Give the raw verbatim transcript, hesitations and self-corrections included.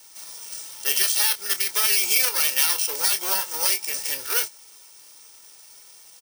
They just happen to be biting here right now, so why go out in the lake and, and drift?